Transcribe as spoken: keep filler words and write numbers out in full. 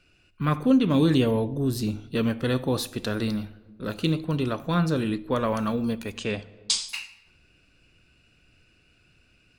Makundi mawili ya wauguzi yamepelekwa hospitalini, lakini kundi la kwanza lilikuwa la wanaume pekee.